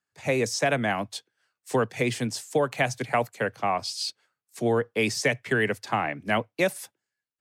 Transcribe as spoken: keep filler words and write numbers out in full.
pay a set amount for a patient's forecasted healthcare costs for a set period of time. Now, if